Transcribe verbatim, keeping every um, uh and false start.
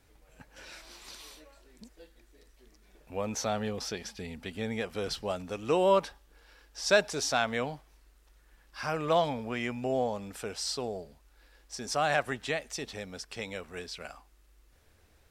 First Samuel sixteen, beginning at verse one. The Lord said to Samuel, "How long will you mourn for Saul, since I have rejected him as king over Israel?